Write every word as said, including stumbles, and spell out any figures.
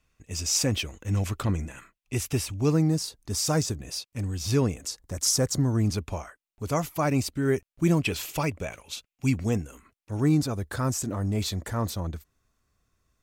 is essential in overcoming them. It's this willingness, decisiveness, and resilience that sets Marines apart. With our fighting spirit, we don't just fight battles, we win them. Marines are the constant our nation counts on to